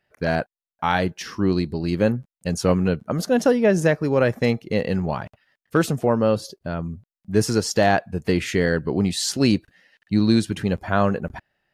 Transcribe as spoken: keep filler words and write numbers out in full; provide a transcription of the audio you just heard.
that I truly believe in. And so I'm gonna I'm just gonna tell you guys exactly what I think and, and why. First and foremost, um, this is a stat that they shared, but when you sleep, you lose between a pound and a